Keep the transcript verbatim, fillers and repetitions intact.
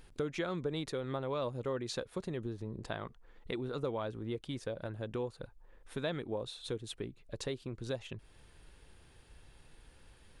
Though Joan, Benito and Manuel had already set foot in a Brazilian town, it was otherwise with Yaquita and her daughter. For them it was, so to speak, a taking possession.